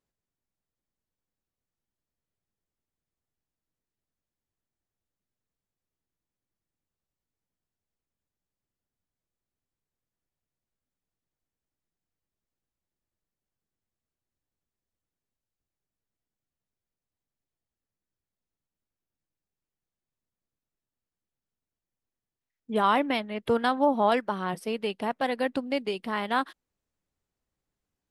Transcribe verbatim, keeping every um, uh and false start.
यार मैंने तो ना वो हॉल बाहर से ही देखा है, पर अगर तुमने देखा है ना